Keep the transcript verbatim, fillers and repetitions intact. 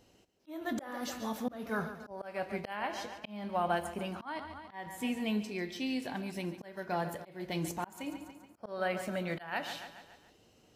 In the Dash waffle maker, plug up your Dash, and while that's getting hot, add seasoning to your cheese. I'm using Flavor God's Everything Spicy. Place them in your Dash.